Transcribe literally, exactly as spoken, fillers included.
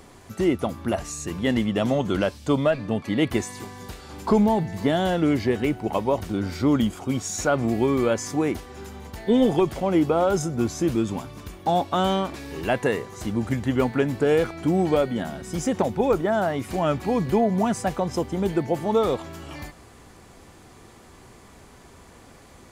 est en place, c'est bien évidemment de la tomate dont il est question. Comment bien le gérer pour avoir de jolis fruits savoureux à souhait? On reprend les bases de ses besoins. En un, la terre. Si vous cultivez en pleine terre, tout va bien. Si c'est en pot, eh bien, il faut un pot d'au moins cinquante centimètres de profondeur.